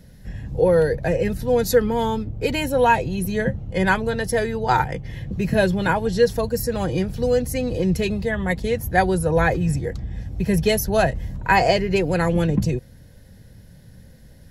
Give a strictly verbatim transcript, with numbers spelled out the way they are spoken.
or an influencer mom, it is a lot easier. And I'm going to tell you why. Because when I was just focusing on influencing and taking care of my kids, that was a lot easier. Because guess what? I edited when I wanted to.